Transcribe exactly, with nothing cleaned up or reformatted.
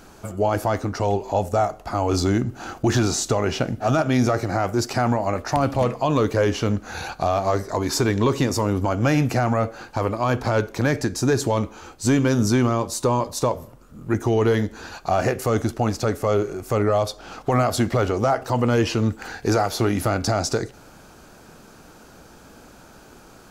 Wi-Fi control of that power zoom, which is astonishing. And that means I can have this camera on a tripod on location. Uh, I'll be sitting looking at something with my main camera, have an iPad connected to this one, zoom in, zoom out, start, stop recording, uh, hit focus points, take pho photographs. What an absolute pleasure. That combination is absolutely fantastic.